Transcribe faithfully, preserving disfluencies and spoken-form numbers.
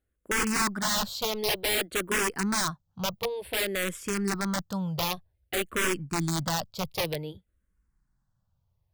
ꯀꯣꯔꯤꯌꯣꯒ꯭ꯔꯥꯐ ꯁꯦꯝꯂꯕ ꯖꯒꯣꯏ ꯑꯃ ꯃꯄꯨꯡ ꯐꯥꯅ ꯁꯦꯝꯂꯕ ꯃꯇꯨꯡꯗ ꯑꯩꯈꯣꯏ ꯗꯤꯜꯂꯤꯗ ꯆꯠꯆꯕꯅꯤ꯫